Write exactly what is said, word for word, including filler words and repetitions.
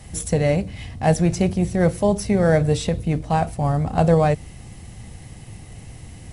today as we take you through a full tour of the ShipView platform. Otherwise